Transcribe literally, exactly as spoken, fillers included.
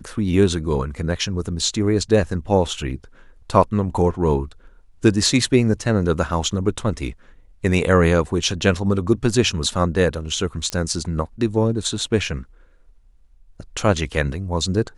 Three years ago, in connection with a mysterious death in Paul Street, Tottenham Court Road, the deceased being the tenant of the house number twenty, in the area of which a gentleman of good position was found dead under circumstances not devoid of suspicion. A tragic ending, wasn't it?